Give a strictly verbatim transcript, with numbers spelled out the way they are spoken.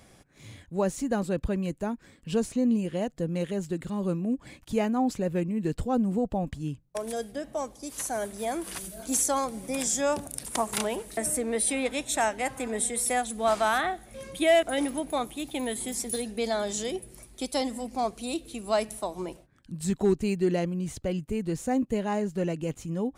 Voici dans un premier temps Jocelyne Lirette, mairesse de Grand Remous, qui annonce la venue de trois nouveaux pompiers. On a deux pompiers qui s'en viennent, qui sont déjà formés. C'est M. Éric Charrette et M. Serge Boisvert. Puis il y a un nouveau pompier qui est M. Cédric Bélanger, qui est un nouveau pompier qui va être formé. Du côté de la municipalité de Sainte-Thérèse de la Gatineau,